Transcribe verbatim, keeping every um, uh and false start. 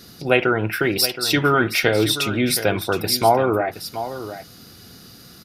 later increased, Later Subaru increased, chose Subaru to use chose them for the smaller wreck.